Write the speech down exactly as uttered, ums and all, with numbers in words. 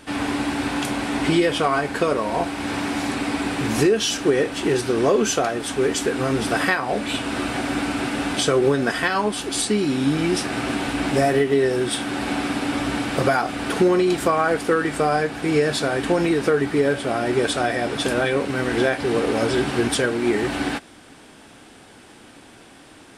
P S I cutoff. This switch is the low side switch that runs the house. So when the house sees that it is about twenty-five, thirty-five P S I, twenty to thirty P S I, I guess I have it set. I don't remember exactly what it was. It's been several years.